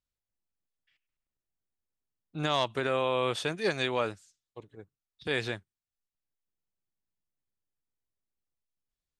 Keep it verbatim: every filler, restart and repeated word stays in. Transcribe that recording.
No, pero se entiende igual. Porque... Sí, sí.